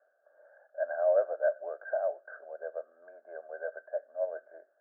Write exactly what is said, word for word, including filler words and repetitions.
And however that works out, whatever medium, whatever technology,